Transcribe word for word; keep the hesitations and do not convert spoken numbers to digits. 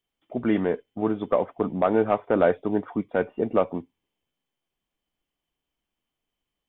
Probleme, wurde sogar aufgrund mangelhafter Leistungen frühzeitig entlassen.